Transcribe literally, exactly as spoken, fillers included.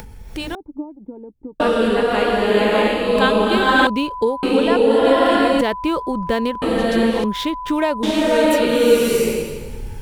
তীরথগড় জলপ্রপাত এলাকায় কাঙ্গের নদী ও কোলাব নদীর তীরে জাতীয় উদ্যানের পশ্চিম অংশে চূড়াগুলি রয়েছে।